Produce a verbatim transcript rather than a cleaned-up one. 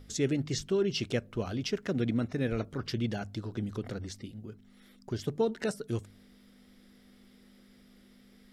sia eventi storici che attuali, cercando di mantenere l'approccio didattico che mi contraddistingue. Questo podcast è